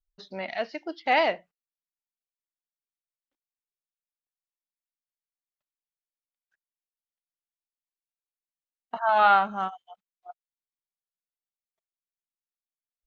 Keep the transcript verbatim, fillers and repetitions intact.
उसमें ऐसे कुछ है? हाँ हाँ।